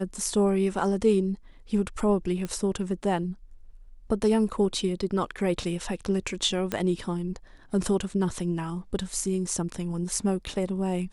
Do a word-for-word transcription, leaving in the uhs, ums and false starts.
the story of Aladdin, he would probably have thought of it then. But the young courtier did not greatly affect literature of any kind, and thought of nothing now but of seeing something when the smoke cleared away.